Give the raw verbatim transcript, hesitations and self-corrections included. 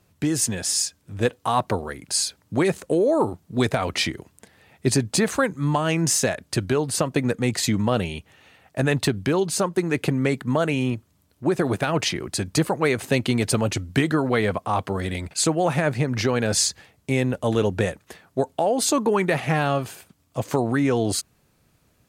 business that operates with or without you. It's a different mindset to build something that makes you money and then to build something that can make money with or without you. It's a different way of thinking. It's a much bigger way of operating. So we'll have him join us in a little bit. We're also going to have a for reals